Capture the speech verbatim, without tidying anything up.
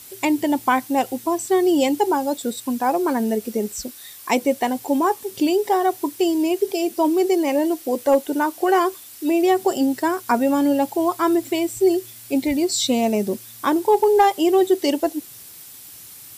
And తన partner ఉపాసనని ఎంత బాగా చూసుకుంటారో మనందరికీ తెలుసు. అయితే తన కుమార్తె క్లీంకార పుట్టి నేటికి తొమ్మిది నెలలు పూర్తవుతున్నా కూడా మీడియాకు ఇంకా అభిమానులకు ఆమె ఫేస్ని ఇంట్రడ్యూస్ చేయలేదు. అనుకోకుండా ఈరోజు తిరుపతి